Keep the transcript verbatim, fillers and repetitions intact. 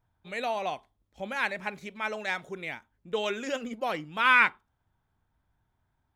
ไม่รอหรอกผมไม่อ่านในพันทิปมาโรงแรมคุณเนี่ยโดนเรื่องนี้บ่อยมาก